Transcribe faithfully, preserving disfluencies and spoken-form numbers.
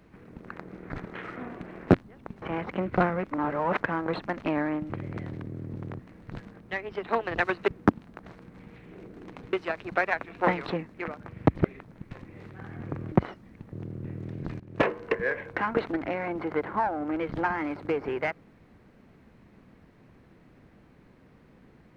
Asking for a rebuttal of Congressman Aaron. No, he's at home and the number's busy. I'll keep right after for you. Thank you. You're welcome. Yes? Congressman Aaron is at home and his line is busy. That